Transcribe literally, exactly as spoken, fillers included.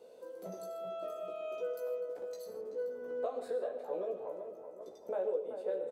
当时在城门口卖落地签的